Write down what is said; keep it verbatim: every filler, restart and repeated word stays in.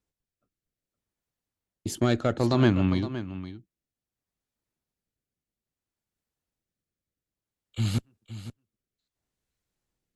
İsmail Kartal'dan memnun muydun? memnun muydun?